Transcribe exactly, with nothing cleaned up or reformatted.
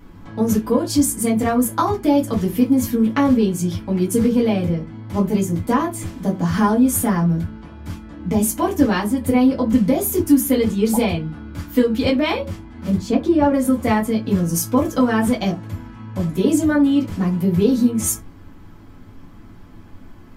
Onze coaches zijn trouwens altijd op de fitnessvloer aanwezig om je te begeleiden, want het resultaat, dat behaal je samen. Bij Sportoase train je op de beste toestellen die er zijn. Filmpje erbij en check je jouw resultaten in onze Sportoase app. Op deze manier maakt beweging